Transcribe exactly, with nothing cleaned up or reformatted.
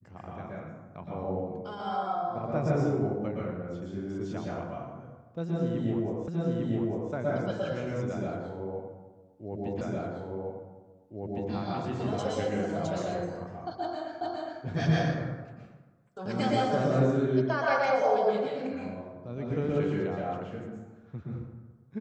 卡这样子，然后然后但是我本人其实是相反的，但是以我但是以我在的圈子来说，我比他来说，我比他年纪大一个月才有卡，怎么样？算是大概透露一点，但是科学家圈子。